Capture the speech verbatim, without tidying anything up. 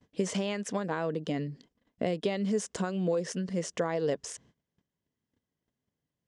His hands went out again. Again his tongue moistened his dry lips.